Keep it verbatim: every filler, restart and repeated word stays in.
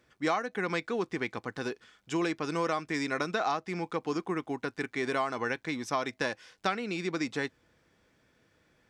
வியாழக்கிழமைக்கு ஒத்திவைக்கப்பட்டது. ஜூலை பதினோராம் தேதி நடந்த அதிமுக பொதுக்குழு கூட்டத்திற்கு எதிரான வழக்கை விசாரித்த தனி நீதிபதி ஜெய